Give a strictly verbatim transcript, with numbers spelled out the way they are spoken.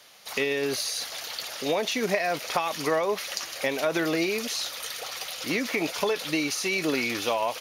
is once you have top growth and other leaves, you can clip these seed leaves off